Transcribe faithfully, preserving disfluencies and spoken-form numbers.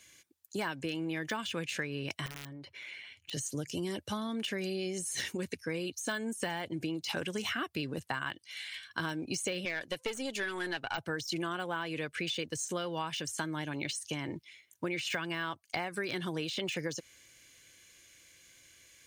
yeah, being near Joshua Tree and just looking at palm trees with a great sunset and being totally happy with that. Um, you say here, the physiadrenaline of uppers do not allow you to appreciate the slow wash of sunlight on your skin. When you're strung out, every inhalation triggers a